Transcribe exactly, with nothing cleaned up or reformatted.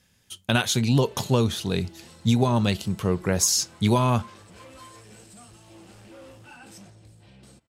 and actually look closely, you are making progress. You are